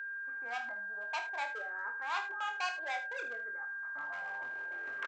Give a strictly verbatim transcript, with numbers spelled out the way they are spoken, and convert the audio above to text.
share, dan juga subscribe ya. Saya cuma mantap ya, saja sedap.